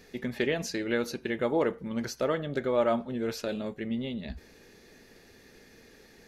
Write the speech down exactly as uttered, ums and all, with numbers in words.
И конференцией являются переговоры по многосторонним договорам универсального применения.